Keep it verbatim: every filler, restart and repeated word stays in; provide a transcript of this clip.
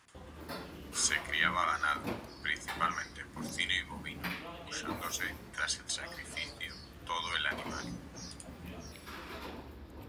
Se criaba ganado, principalmente porcino y bovino, usándose, tras el sacrificio, todo el animal.